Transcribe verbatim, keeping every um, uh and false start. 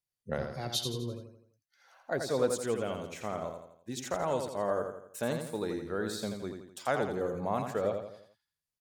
Right. Absolutely. All right, so let's drill down the trial. These trials are thankfully very simply titled. They are mantra